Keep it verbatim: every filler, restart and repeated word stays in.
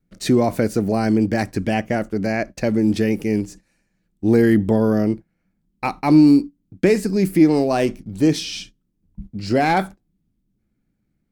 two offensive linemen back to back after that, Tevin Jenkins, Larry Borom. I- I'm basically feeling like this sh- draft